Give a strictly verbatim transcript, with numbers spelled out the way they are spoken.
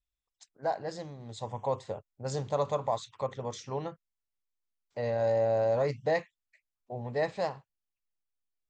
لا لازم صفقات فعلا، لازم ثلاث اربع صفقات لبرشلونة. آه رايت باك ومدافع